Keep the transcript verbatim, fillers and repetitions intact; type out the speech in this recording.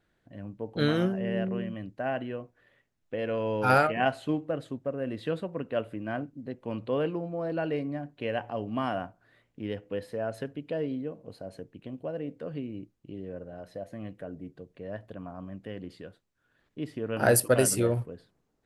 Es un poco más eh, Mm, rudimentario, pero ah, queda súper, súper delicioso porque al final, de, con todo el humo de la leña, queda ahumada y después se hace picadillo, o sea, se pica en cuadritos y, y de verdad se hace en el caldito. Queda extremadamente delicioso y sirve ah, es mucho calor parecido. después.